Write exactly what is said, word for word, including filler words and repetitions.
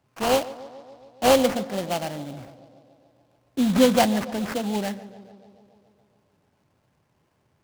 que él es el que les va a dar el dinero. Y yo ya no estoy segura